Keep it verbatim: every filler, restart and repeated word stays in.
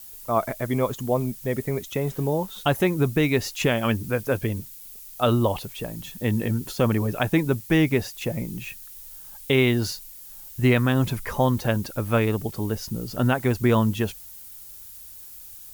Uh, have you noticed one maybe thing that's changed the most? I think the biggest change, I mean, there, there's been a lot of change in, in so many ways. I think the biggest change is the amount of content available to listeners. And that goes beyond just